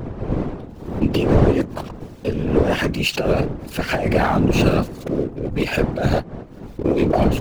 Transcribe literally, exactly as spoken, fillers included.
يجي من بيت الواحد يشتغل في حاجة عنده شغف وبيحبها ويبقى